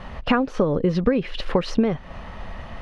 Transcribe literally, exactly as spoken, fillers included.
Counsel is briefed for Smith.